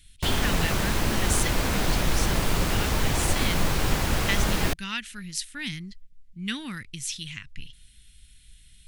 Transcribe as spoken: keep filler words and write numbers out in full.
He, however, who has separated himself from God by sin, has neither God for his friend, nor is he happy.